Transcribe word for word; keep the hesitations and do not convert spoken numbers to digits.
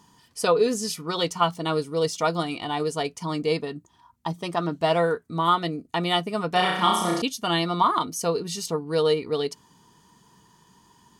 So it was just really tough, and I was really struggling. And I was like telling David, I think I'm a better mom. And I mean, I think I'm a better counselor and teacher than I am a mom. So it was just a really, really tough.